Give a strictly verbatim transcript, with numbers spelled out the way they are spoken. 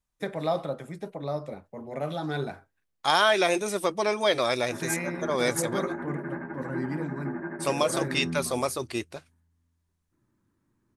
Te por la otra, te fuiste por la otra, por borrar la mala. Ah, y la gente se fue por el bueno. Ay, la gente es Sí, se fue controversia, por, bueno. por, por revivir el bueno. Son Qué masoquistas, son barbaridad. masoquistas.